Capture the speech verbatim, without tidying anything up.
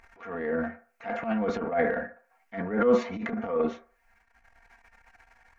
career, Touchman was a writer, and riddles he composed